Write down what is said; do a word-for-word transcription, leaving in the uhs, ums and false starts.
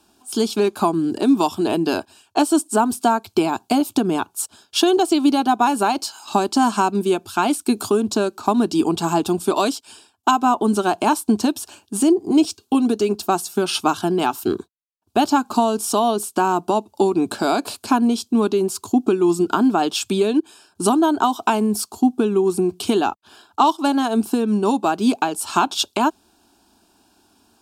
Herzlich willkommen im Wochenende. Es ist Samstag, der elfter März. Schön, dass ihr wieder dabei seid. Heute haben wir preisgekrönte Comedy-Unterhaltung für euch, aber unsere ersten Tipps sind nicht unbedingt was für schwache Nerven. Better Call Saul-Star Bob Odenkirk kann nicht nur den skrupellosen Anwalt spielen, sondern auch einen skrupellosen Killer. Auch wenn er im Film Nobody als Hutch er